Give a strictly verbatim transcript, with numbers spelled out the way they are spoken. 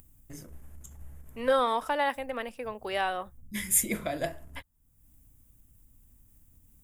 Eso. No, ojalá la gente maneje con cuidado. Sí, ojalá.